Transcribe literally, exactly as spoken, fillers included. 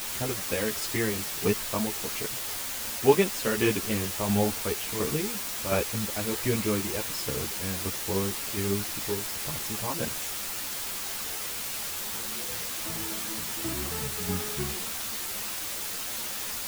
kind of their experience with Pummel culture. We'll get started in Pummel quite shortly, but I hope you enjoy the episode and look forward to people's thoughts and comments.